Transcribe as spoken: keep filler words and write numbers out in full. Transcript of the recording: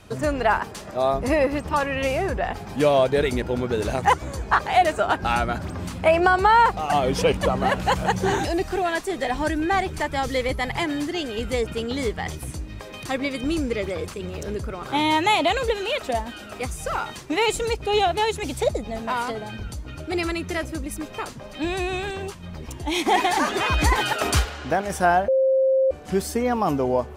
Tundra. Ja. Hur, hur tar du dig ur det? Ja, det ringer på mobilen. Är det så? Nej, men. Hej mamma! Ja, ursäkta mig. Under coronatider, har du märkt att det har blivit en ändring i datinglivet? Har det blivit mindre dating under corona? Eh, nej, det har nog blivit mer tror jag. Jaså? Men vi har ju så mycket, vi har ju så mycket tid nu med ja. tiden. Men är man inte rädd för att bli smittad? Mm. Dennis här. Hur ser man då